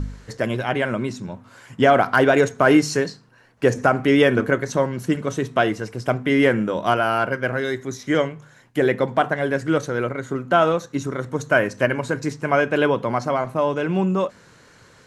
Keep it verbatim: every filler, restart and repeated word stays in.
este año harían lo mismo. Y ahora hay varios países que están pidiendo, creo que son cinco o seis países, que están pidiendo a la red de radiodifusión que le compartan el desglose de los resultados, y su respuesta es: tenemos el sistema de televoto más avanzado del mundo.